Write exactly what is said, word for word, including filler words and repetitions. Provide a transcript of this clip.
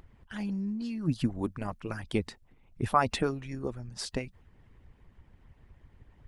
I knew you would not like it if I told you of a mistake.